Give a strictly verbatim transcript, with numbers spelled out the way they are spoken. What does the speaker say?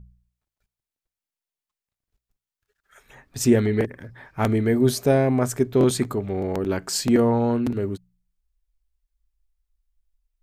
Sí, a mí me, a mí me gusta más que todo, sí, como la acción, me gusta